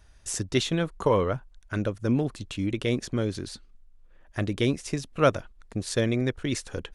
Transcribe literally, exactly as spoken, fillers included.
sedition of Korah and of the multitude against Moses, and against his brother concerning the priesthood.